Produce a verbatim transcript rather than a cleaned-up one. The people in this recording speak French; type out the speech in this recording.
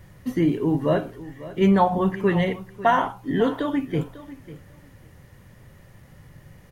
au vote et n'en reconnaît pas l'autorité.